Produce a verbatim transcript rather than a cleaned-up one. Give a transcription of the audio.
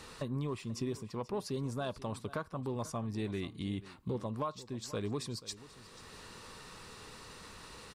Не очень интересны эти вопросы, я не знаю, потому что как там было на самом деле, и было там двадцать четыре часа или восемьдесят четыре.